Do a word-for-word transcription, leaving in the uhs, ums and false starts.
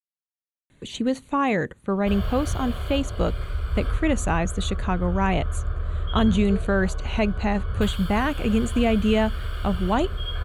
She was fired for writing posts on Facebook that criticized the Chicago riots. On June first, Hegpeth pushed back against the idea of white